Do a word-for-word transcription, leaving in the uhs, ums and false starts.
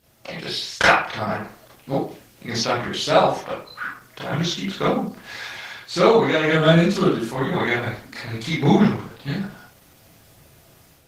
You can't just stop time. Well, you can stop yourself, but time just keeps going. So we gotta get right into it before you know, we gotta kind of keep moving with it, yeah.